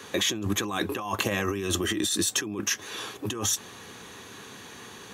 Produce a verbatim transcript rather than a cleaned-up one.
sections which are like dark areas, which is, is too much dust.